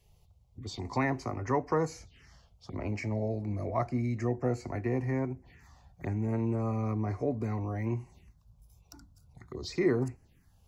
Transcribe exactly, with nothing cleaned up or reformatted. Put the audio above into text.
with some clamps on a drill press, some ancient old Milwaukee drill press that my dad had, and then uh, my hold down ring that goes here